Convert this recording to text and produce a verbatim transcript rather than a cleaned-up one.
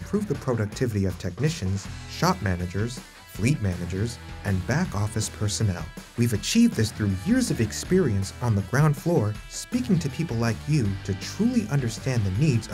improve the productivity of technicians, shop managers, fleet managers, and back office personnel. We've achieved this through years of experience on the ground floor, speaking to people like you to truly understand the needs